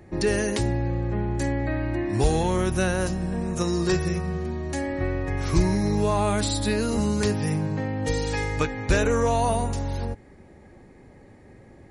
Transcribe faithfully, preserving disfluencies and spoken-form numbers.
Dead, more than the living who are still living, but better off